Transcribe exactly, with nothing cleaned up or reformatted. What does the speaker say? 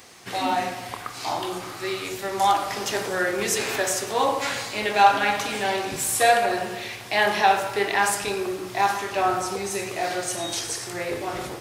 by um, the Vermont Contemporary Music Festival in about nineteen ninety-seven, and have been asking After Dawn's music ever since. It's great, wonderful